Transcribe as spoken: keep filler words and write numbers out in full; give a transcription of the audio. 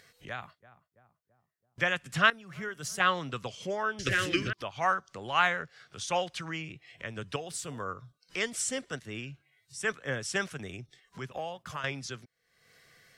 Yeah. That at the time you hear the sound of the horn, the flute, the harp, the lyre, the psaltery, and the dulcimer in sympathy, symp- uh, symphony with all kinds of